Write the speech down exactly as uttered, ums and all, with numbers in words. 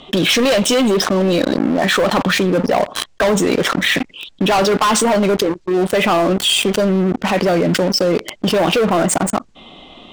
鄙视链阶级层面应该说它不是一个比较高级的一个城市。你知道，就是巴西它的那个种族非常区分还比较严重，所以你可以往这个方面想想。